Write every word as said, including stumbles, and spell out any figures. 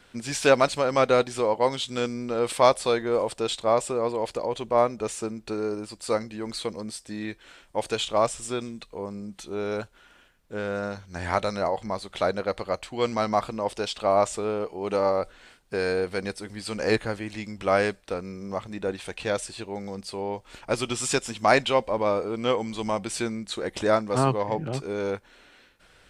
Dann siehst du ja manchmal immer da diese orangenen äh, Fahrzeuge auf der Straße, also auf der Autobahn. Das sind äh, sozusagen die Jungs von uns, die auf der Straße sind und äh, äh, naja, dann ja auch mal so kleine Reparaturen mal machen auf der Straße oder äh, wenn jetzt irgendwie so ein L K W liegen bleibt, dann machen die da die Verkehrssicherung und so. Also das ist jetzt nicht mein Job, aber äh, ne, um so mal ein bisschen zu erklären, was Ah, okay, überhaupt ja. äh,